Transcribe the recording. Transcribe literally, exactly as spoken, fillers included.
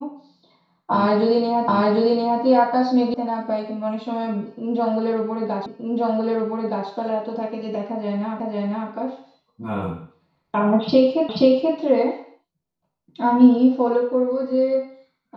আর যদি নেহাতি আর যদি নেহাতি আকাশ মেঘলা না পাই, কিংবা অনেক সময় উম জঙ্গলের উপরে গাছ জঙ্গলের উপরে গাছপালা এত থাকে যে দেখা যায় না দেখা যায় না আকাশ। হ্যাঁ। আর সেই ক্ষেত্রে সেই ক্ষেত্রে আমি ফলো করব যে